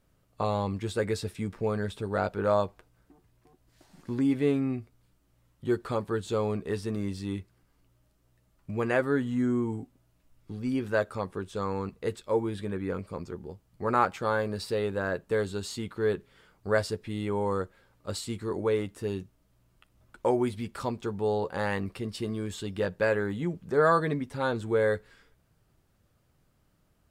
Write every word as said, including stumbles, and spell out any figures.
Um, just, I guess, a few pointers to wrap it up. Leaving your comfort zone isn't easy. Whenever you leave that comfort zone, it's always going to be uncomfortable. We're not trying to say that there's a secret recipe or a secret way to always be comfortable and continuously get better. You there are going to be times where